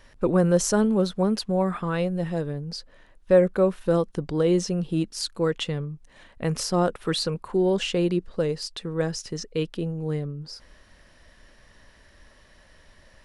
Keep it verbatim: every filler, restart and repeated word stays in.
But when the sun was once more high in the heavens, Ferko felt the blazing heat scorch him, and sought for some cool, shady place to rest his aching limbs.